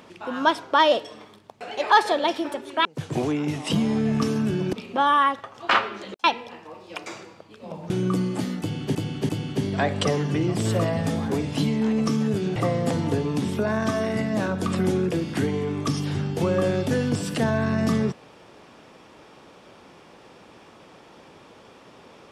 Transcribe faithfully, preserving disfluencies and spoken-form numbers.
You must buy it. And also like and subscribe. With you. Bye. I can be sad with you, and then fly up through the dreams where the sky